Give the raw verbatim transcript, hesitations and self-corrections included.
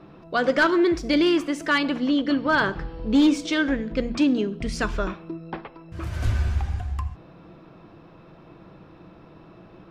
While the government delays this kind of legal work, these children continue to suffer.